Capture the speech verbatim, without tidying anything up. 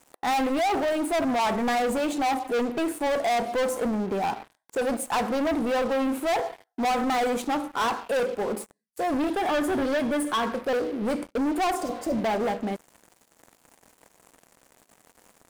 and we are going for modernization of twenty-four airports in India. So with this agreement, we are going for modernization of our airports. So we can also relate this article with infrastructure development.